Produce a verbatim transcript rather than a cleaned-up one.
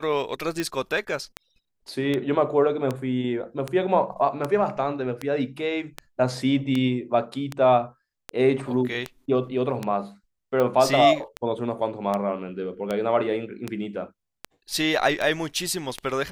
otro- otras discotecas. Sí, yo me acuerdo que me fui, me fui a como, a- me fui a bastante, me fui a The Cave, La City, Vaquita, Edge Ok. Room y, ot- y otros más. Pero me falta Sí, conocer unos cuantos más realmente, porque hay una variedad in- infinita. sí, hay, hay muchísimos, pero